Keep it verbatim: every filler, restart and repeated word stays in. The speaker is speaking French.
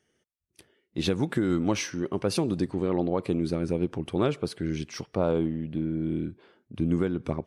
Et j'avoue que moi, je suis impatient de découvrir l'endroit qu'elle nous a réservé pour le tournage parce que j'ai toujours pas eu de, de nouvelles par